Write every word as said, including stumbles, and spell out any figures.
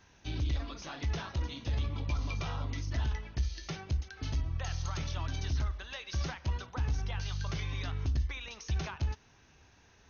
Hindi ka magsalita kundi daig mo pang mabahong isda. That's right, y'all, you just heard the latest track from the Rapscallion Familia, Piling Sikat.